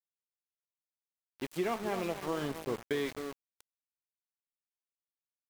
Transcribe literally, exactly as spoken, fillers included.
If you don't have enough room for a big